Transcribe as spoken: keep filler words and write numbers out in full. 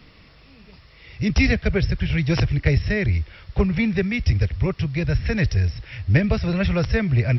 Interior Cabinet Secretary Josephine Kaiseri convened the meeting that brought together senators, members of the National Assembly and